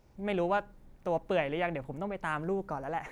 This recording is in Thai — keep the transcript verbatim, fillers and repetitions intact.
ไม่รู้ว่าตัวเปื่อยหรือยังเดี๋ยวผมต้องไปตามลูกก่อนแล้วแหละ